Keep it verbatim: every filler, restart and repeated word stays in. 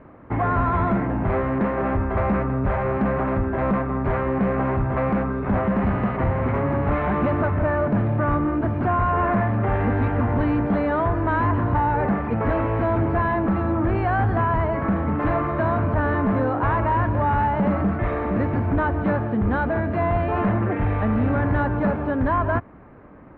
Another game, and you are not just another